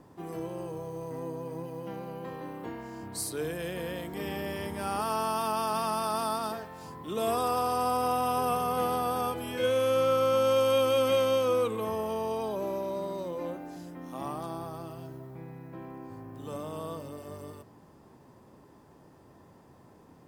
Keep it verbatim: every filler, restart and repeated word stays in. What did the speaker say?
Singing, I love you, Lord, I love